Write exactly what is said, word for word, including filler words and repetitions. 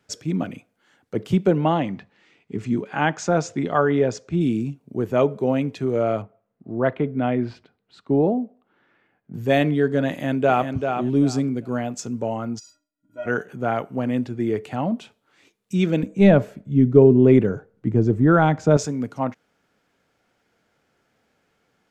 S P money. But keep in mind, if you access the R E S P without going to a recognized school, then you're going to end up, end up losing the grants and bonds that, are, that went into the account, even if you go later. Because if you're accessing the contract